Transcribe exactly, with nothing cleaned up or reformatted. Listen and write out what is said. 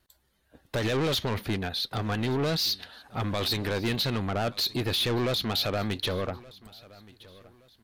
Talleu-les molt fines, amaniu-les amb els ingredients enumerats i deixeu-les macerar mitja hora.